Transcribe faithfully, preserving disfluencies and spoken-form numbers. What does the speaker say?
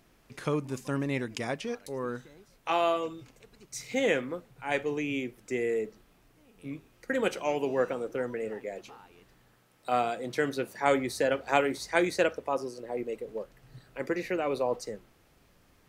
code the Terminator gadget, or? Um, Tim, I believe, did pretty much all the work on the Terminator gadget. Uh, in terms of how you set up how do you, how you set up the puzzles and how you make it work. I'm pretty sure that was all Tim.